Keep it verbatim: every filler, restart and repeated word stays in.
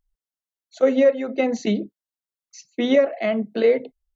So here you can see sphere and plate.